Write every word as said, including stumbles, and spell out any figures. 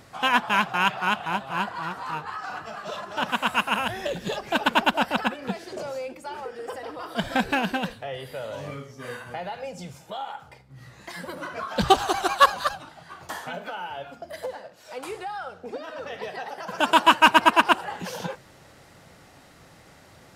Good question, Jolene, because I don't want to do this anymore. Hey, you feel it? Hey, that means you fuck. High five. And you don't.